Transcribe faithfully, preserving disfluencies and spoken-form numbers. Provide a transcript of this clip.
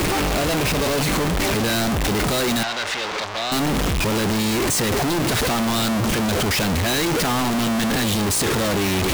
أهلا بحضراتكم إلى لقائنا هذا في الطهران، والذي سيكون تحت عنوان قمة شنغهاي تعاون من أجل استقرار